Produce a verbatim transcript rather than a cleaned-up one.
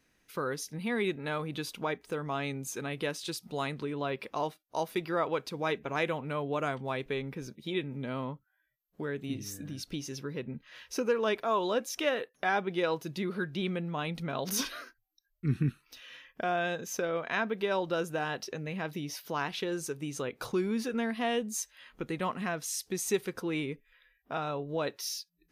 first, and Harry didn't know. He just wiped their minds, and I guess just blindly, like, I'll I'll figure out what to wipe, but I don't know what I'm wiping, because he didn't know where these yeah. these pieces were hidden. So they're like, oh, let's get Abigail to do her demon mind melt. uh, so Abigail does that, and they have these flashes of these, like, clues in their heads, but they don't have specifically uh, what